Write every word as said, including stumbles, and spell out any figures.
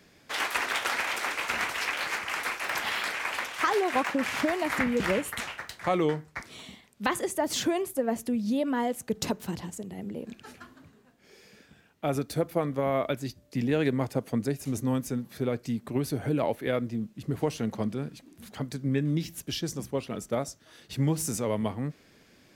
Hallo Rocco, schön, dass du hier bist. Hallo. Was ist das Schönste, was du jemals getöpfert hast in deinem Leben? Also Töpfern war, als ich die Lehre gemacht habe, von sechzehn bis neunzehn, vielleicht die größte Hölle auf Erden, die ich mir vorstellen konnte. Ich konnte mir nichts Beschissenes vorstellen als das. Ich musste es aber machen.